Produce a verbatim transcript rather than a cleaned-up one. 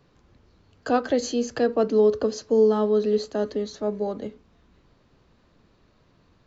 как российская подлодка всплыла возле статуи свободы